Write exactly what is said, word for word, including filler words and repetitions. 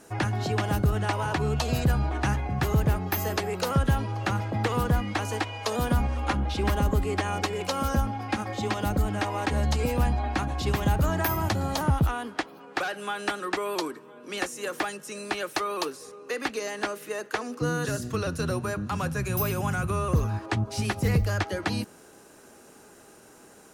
Ah, she wanna go down, I will be down. Ah, go down. I said, baby, go down. Ah, go down. I said, go down. Ah, she wanna boogie down, baby, go down. Ah, she wanna go down with the dirty one. Ah, she wanna go down, I go down. Bad man on the road. Me, I see a fine thing, me a froze. Baby, get no fear, come close. Just pull her to the whip, I'ma take it where you wanna go. She take up the reef.